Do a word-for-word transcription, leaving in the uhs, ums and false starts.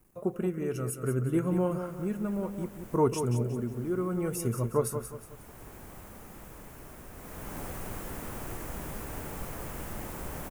Глубоко привержен справедливому, мирному и прочному урегулированию всех вопросов.